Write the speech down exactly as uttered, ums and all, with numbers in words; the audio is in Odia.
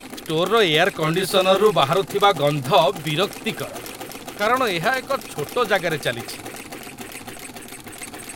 ଷ୍ଟୋରର ଏୟାର କଣ୍ଡିସନରରୁ ବାହାରୁଥିବା ଗନ୍ଧ ବିରକ୍ତିକର, କାରଣ ଏହା ଏକ ଛୋଟ ଜାଗାରେ ଚାଲିଛି।